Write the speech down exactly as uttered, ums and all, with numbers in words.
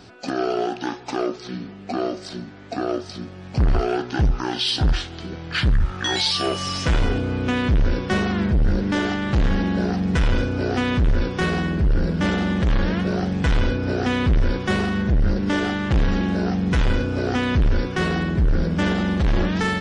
Essas putinhas safadas.